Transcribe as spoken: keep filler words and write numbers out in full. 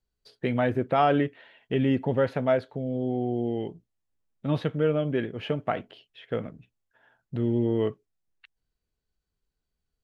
tem mais detalhe. Ele conversa mais com o. Eu não sei o primeiro nome dele, o Sean Pike, acho que é o nome. Do.